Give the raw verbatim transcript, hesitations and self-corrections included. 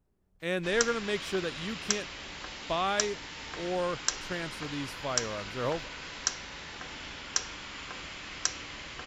And they're going to make sure that you can't buy or transfer these firearms. They're hoping